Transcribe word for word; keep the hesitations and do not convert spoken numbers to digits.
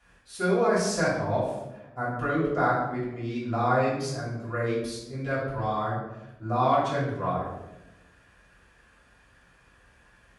So I set off and brought back with me limes and grapes in their prime, large and ripe.